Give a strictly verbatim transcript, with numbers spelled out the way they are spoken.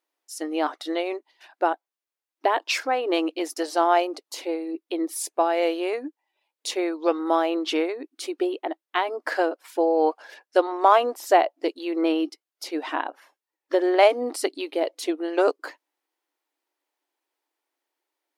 in the afternoon, but that training is designed to inspire you, to remind you, to be an anchor for the mindset that you need to have, the lens that you get to look